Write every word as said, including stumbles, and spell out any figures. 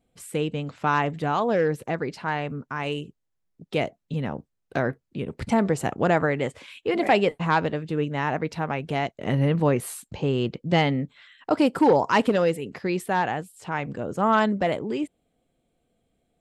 saving five dollars every time I get, you know, or, you know, ten percent, whatever it is. Even right. if I get the habit of doing that every time I get an invoice paid, then okay, cool. I can always increase that as time goes on, but at least